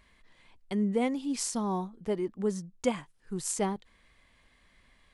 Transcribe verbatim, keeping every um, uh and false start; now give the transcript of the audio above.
And then he saw that it was Death who sat